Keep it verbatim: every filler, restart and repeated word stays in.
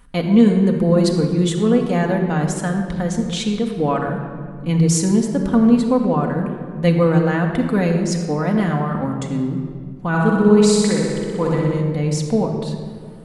At noon, the boys were usually gathered by some pleasant sheet of water, and as soon as the ponies were watered, they were allowed to graze for an hour or two, while the boys stripped for their noonday sports.